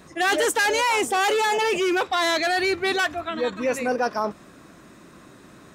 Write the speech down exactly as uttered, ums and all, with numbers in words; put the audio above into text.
राजस्थानी सारी आंगने घी में पाया कर बीएसएनएल का काम